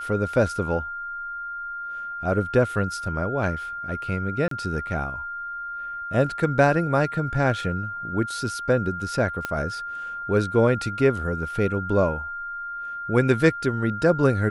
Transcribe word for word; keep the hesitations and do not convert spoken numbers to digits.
for the festival. Out of deference to my wife, I came again to the cow, and combating my compassion, which suspended the sacrifice, was going to give her the fatal blow, when the victim, redoubling her